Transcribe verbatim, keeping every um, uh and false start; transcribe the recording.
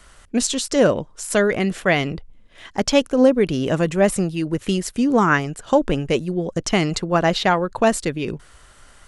Mister Still, sir and friend, I take the liberty of addressing you with these few lines, hoping that you will attend to what I shall request of you.